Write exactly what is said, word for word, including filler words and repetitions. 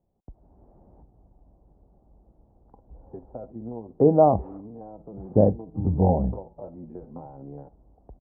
È stato inoltre eliminato nel primo turno in Coppa di Germania.